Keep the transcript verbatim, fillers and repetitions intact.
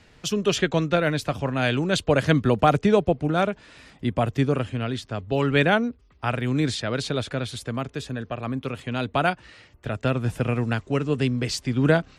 Asuntos que contar en esta jornada de lunes, por ejemplo, Partido Popular y Partido Regionalista volverán a reunirse, a verse las caras este martes en el Parlamento Regional para tratar de cerrar un acuerdo de investidura